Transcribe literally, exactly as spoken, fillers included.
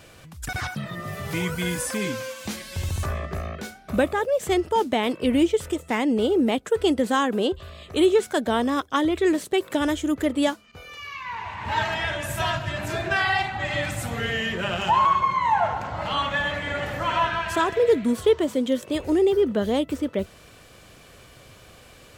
B B C. बरतानवी Saint pop band erasers के fan ने metro के इंतजार में इरेजर्स का गाना आ लिटिल रिस्पेक्ट गाना शुरू कर दिया। साथ में जो दूसरे पैसेंजर्स थे उन्होंने भी बगैर किसी